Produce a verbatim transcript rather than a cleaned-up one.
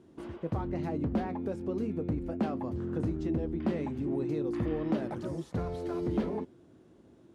If I could have you back, best believe it'd be forever. Cause each and every day you will hear those four letters. I don't stop, stop, yo.